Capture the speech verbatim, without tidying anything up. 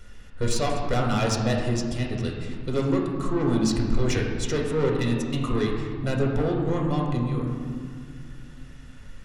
Her soft brown eyes met his candidly, with a look cool in its composure, straightforward in its inquiry, neither bold nor mock demure.